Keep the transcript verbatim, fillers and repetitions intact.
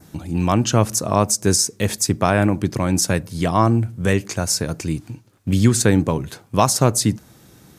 Ich bin Mannschaftsarzt des F C Bayern und betreuen seit Jahren Weltklasse-Athleten, wie Usain Bolt. Was hat sie